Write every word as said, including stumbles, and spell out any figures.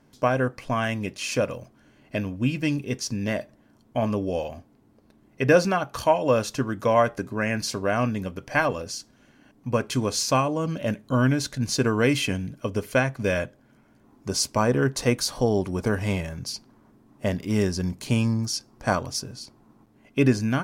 spider plying its shuttle and weaving its net on the wall. It does not call us to regard the grand surrounding of the palace, but to a solemn and earnest consideration of the fact that the spider takes hold with her hands and is in kings' palaces. It is not